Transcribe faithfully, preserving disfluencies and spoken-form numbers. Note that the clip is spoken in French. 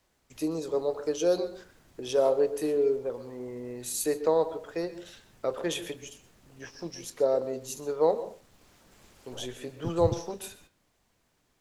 du tennis vraiment très jeune. J'ai arrêté euh, vers mes sept ans à peu près. Après, j'ai fait du, du foot jusqu'à mes dix-neuf ans. Donc j'ai fait douze ans de foot.